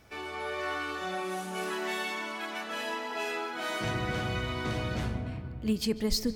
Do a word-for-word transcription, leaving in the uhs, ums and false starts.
लीजिए प्रस्तुत